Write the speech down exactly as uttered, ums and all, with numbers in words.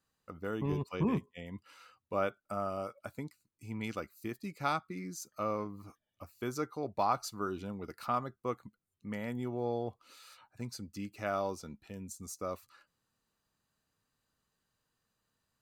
a very good mm-hmm. Playdate game. But uh, I think he made like fifty copies of a physical box version with a comic book manual, I think some decals and pins and stuff.